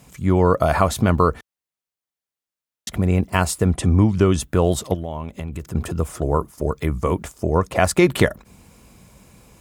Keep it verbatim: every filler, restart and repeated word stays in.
you're a House member committee and ask them to move those bills along and get them to the floor for a vote for Cascade Care.